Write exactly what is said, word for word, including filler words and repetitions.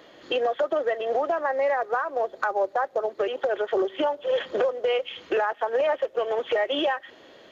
Y nosotros de ninguna manera vamos a votar por un proyecto de resolución donde la Asamblea se pronunciaría